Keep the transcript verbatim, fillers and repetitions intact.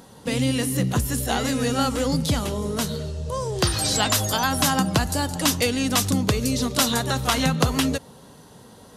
Belly, laissez passer ça, we will a real girl. Chaque phrase à la patate comme Ellie dans ton belly. J'entends à ta fire bomb de